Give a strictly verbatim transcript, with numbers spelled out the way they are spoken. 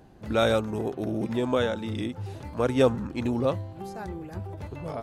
bila yan nɔ o ɲɛma yali ye Mariam i ni wula. Salula.